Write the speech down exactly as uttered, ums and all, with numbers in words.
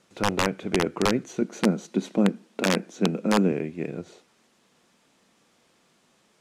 turned out to be a great success despite doubts in earlier years.